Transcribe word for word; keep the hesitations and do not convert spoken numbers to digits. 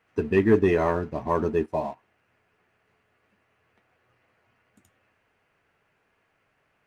The bigger they are, the harder they fall.